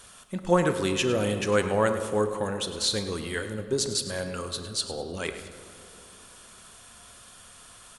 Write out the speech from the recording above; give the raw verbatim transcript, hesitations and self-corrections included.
In point of leisure, I enjoy more in the four corners of a single year than a businessman knows in his whole life.